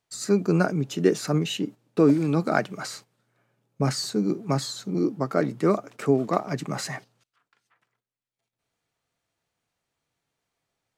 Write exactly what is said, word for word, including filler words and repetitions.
すぐな道で寂しいというのがあります。まっすぐまっすぐばかりでは今日がありません。